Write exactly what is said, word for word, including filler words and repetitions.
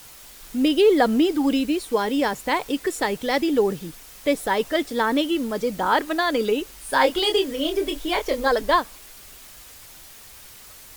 मिगी लम्मी दूरी दी सुआरी आस्तै इक साइकलै दी लोड़ ही ते साइकल चलाने गी मजेदार बनाने लेई साइकलें दी रेंज दिक्खियै चंगा लग्गा।